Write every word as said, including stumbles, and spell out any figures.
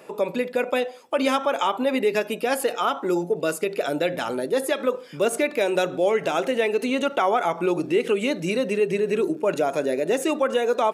Complete कर पाए। और यहाँ पर आपने भी देखा कि कैसे आप लोगों को बास्केट के अंदर डालना है। जैसे आप लोग बास्केट के अंदर बॉल डालते जाएंगे तो ये जो टावर आप लोग देख रहे हो ये धीरे धीरे धीरे धीरे ऊपर जाता जाएगा। जैसे ऊपर जाएगा तो आप